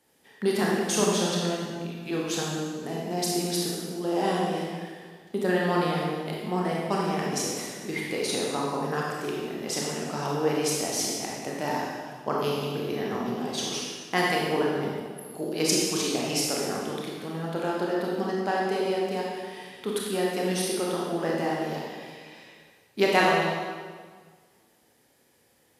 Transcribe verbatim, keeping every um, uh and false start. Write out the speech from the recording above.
Nythän Suomessa on sellainen julksan näistä ihmistä kuulee ääniä, niin tämmöinen moni, moniääniset yhteisö, joka on kovin aktiivinen ja semmoinen, joka haluaa edistää sitä, että tämä on inhimillinen ominaisuus. Äänten kuuleminen, ja sitten kun sitä historiaa on tutkittu, niin on todella todettu, että monet taiteilijat ja tutkijat ja mystikot on kuulleet ääniä. Ja tämä on